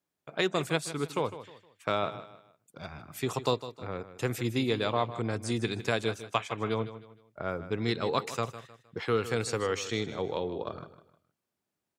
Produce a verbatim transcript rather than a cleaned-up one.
أيضا في نفس البترول، ففي خطط تنفيذية لأرامكو أنها تزيد الإنتاج إلى ستة عشر مليون برميل أو أكثر بحلول ألفين وسبعة وعشرين أو أو